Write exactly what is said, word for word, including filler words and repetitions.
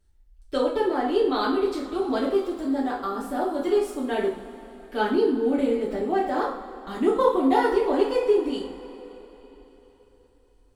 తోటమాలి మామిడి చెట్టు మొలకెత్తుతుందన్న ఆశ వదిలేసుకున్నాడు. కానీ మూడేళ్ల తరువాత అనుకోకుండా అది మొలకెత్తింది.